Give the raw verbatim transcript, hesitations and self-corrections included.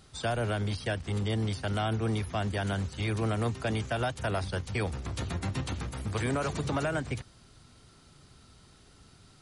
Sara raha misy adinenina isan'andro ny fandehanan'ny jiro nanomboka ny talata lasa teo. Bruno Rakotomalala